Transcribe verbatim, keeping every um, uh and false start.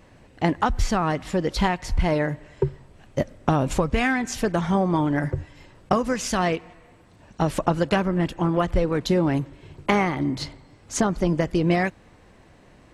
an upside for the taxpayer, uh, forbearance for the homeowner, oversight of, of the government on what they were doing, and something that the American